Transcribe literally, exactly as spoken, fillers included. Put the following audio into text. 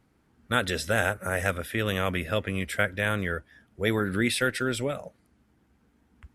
Not just that, I have a feeling I'll be helping you track down your wayward researcher as well.